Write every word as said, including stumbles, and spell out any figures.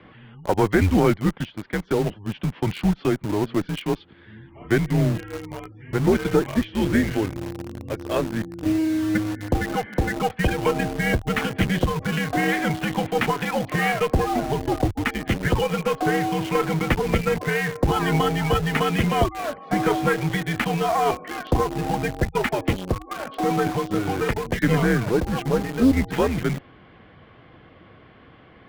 Aber wenn du halt wirklich, das kennst du ja auch noch bestimmt von Schulzeiten oder was weiß ich was, wenn du, wenn Leute dich so sehen wollen, als Asi. Fick auf, fick auf die Rivalität, betrete die Champs-Élysées, im Trikot von Paris, okay, das passt du von Suzuki. Wir rollen das Face und schlagen Beton in dein Face. Money, money, money, money, ma. Ficker schneiden wie die Zunge ab. Straßenkodex, fick auf Papi. Stand dein Konzept von der Kriminellen, weißt du, ich meine, irgendwann, wenn